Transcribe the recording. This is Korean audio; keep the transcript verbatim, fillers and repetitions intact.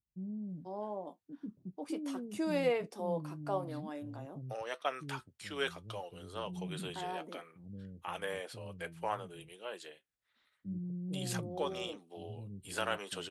음. 어. 혹시 다큐에 더 가까운 영화인가요? 어 약간 다큐에 가까우면서 거기서 이제 아 네. 약간 안에서 내포하는 의미가 이제 이 음. 사건이 뭐 이 사람이 저지